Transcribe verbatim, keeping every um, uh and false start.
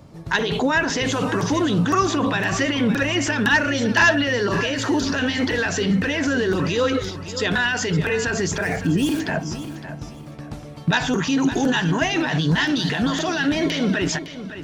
adecuarse a esos profundos, incluso para hacer empresa más rentable de lo que es justamente las empresas, de lo que hoy llamadas empresas extractivistas. Va a surgir una nueva dinámica, no solamente empresarial.